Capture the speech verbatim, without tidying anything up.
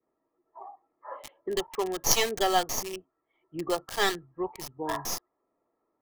In the Promethean galaxy, Yuga Khan broke his bonds.